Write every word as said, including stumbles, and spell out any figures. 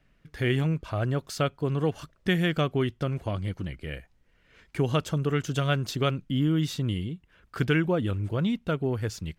대형 반역 사건으로 확대해가고 있던 광해군에게 교화천도를 주장한 지관 이의신이 그들과 연관이 있다고 했으니까